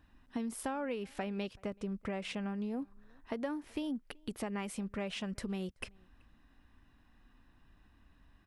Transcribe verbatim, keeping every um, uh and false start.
I'm sorry if I make that impression on you. I don't think it's a nice impression to make.